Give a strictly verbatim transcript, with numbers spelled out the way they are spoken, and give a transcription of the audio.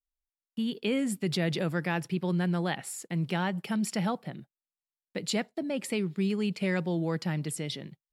He is the judge over God's people nonetheless, and God comes to help him. But Jephthah makes a really terrible wartime decision.